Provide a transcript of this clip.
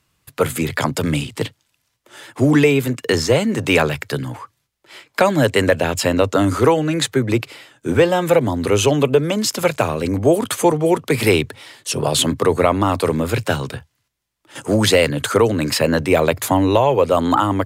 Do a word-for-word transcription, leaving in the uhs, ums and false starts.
per vierkante meter. Hoe levend zijn de dialecten nog? Kan het inderdaad zijn dat een Gronings publiek Willem Vermanderen zonder de minste vertaling woord voor woord begreep, zoals een programmator me vertelde? Hoe zijn het Gronings en het dialect van Lauwe dan aan